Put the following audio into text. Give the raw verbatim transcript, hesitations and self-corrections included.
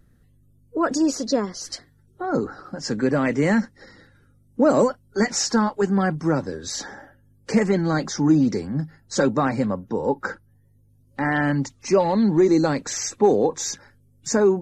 What do you suggest? Oh, that's a good idea. Well, let's start with my brothers. Kevin likes reading, so buy him a book. And John really likes sports, so